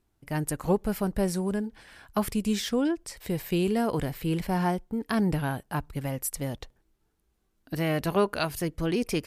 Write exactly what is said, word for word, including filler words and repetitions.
Eine ganze Gruppe von Personen, auf die die Schuld für Fehler oder Fehlverhalten anderer abgewälzt wird. Der Druck auf die Politik